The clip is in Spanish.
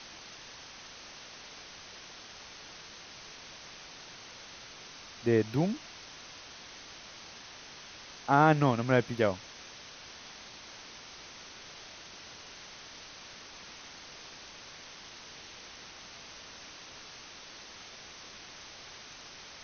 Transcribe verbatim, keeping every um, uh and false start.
¿De Doom? Ah, no, no me lo he pillado.